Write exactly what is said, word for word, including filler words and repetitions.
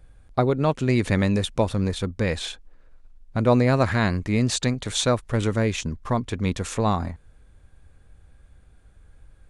I would not leave him in this bottomless abyss, and on the other hand the instinct of self-preservation prompted me to fly.